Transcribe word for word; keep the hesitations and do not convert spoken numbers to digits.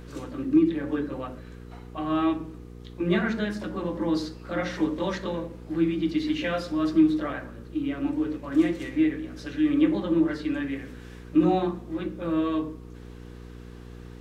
там, Дмитрия Быкова. А, у меня рождается такой вопрос: хорошо, то, что вы видите сейчас, вас не устраивает. И я могу это понять, я верю. Я, к сожалению, не был давно в России, но верю. Но вы, э,